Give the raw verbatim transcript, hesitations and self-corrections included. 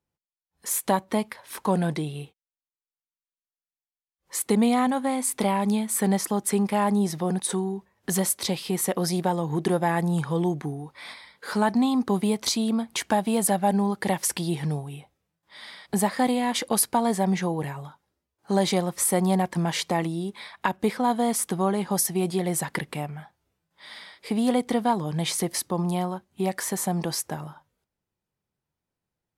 Statek v Konodii. Z Timiánové stráně se neslo cinkání zvonců, ze střechy se ozývalo hudrování holubů, chladným povětřím čpavě zavanul kravský hnůj. Zachariáš ospale zamžoural. Ležel v seně nad maštalí a pichlavé stvoly ho svědily za krkem. Chvíli trvalo, než si vzpomněl, jak se sem dostal.